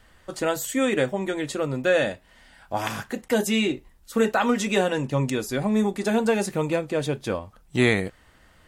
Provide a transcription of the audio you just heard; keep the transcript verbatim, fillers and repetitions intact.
지난 수요일에 홈 경기를 치렀는데 와 끝까지 손에 땀을 쥐게 하는 경기였어요. 황민국 기자 현장에서 경기 함께 하셨죠? 예.